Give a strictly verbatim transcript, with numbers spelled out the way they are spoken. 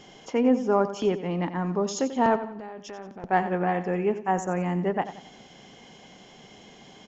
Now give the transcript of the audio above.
طی ذاتی بین انباشت کربن در جو و بهره‌برداری فزاینده و